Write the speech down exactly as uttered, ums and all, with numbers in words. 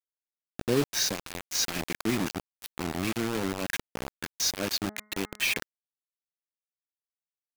Both sides signed agreements on meteorological and seismic data sharing.